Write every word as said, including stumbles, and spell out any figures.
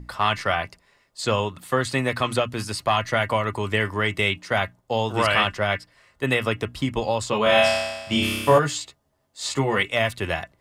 contract. So the first thing that comes up is the Spot Track article. They're great. They track all of these right. contracts. Then they have like the People Also Ask. The first story after that